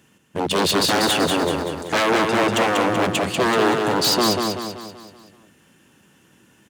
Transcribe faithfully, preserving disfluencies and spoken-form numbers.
And Jesus answered him, I will tell John what you hear and see.